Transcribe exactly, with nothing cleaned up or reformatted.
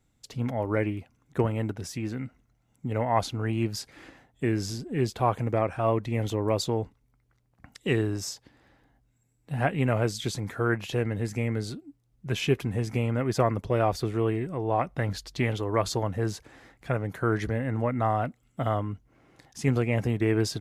team already going into the season. You know, Austin Reeves is is talking about how D'Angelo Russell is, you know, has just encouraged him, and his game is, the shift in his game that we saw in the playoffs was really a lot thanks to D'Angelo Russell and his kind of encouragement and whatnot. Um, seems like Anthony Davis